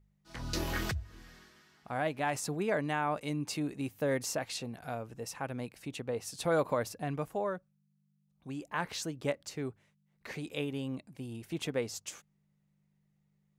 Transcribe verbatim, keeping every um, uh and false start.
All right, guys, so we are now into the third section of this How to Make Future-Based tutorial course. And before we actually get to creating the future-based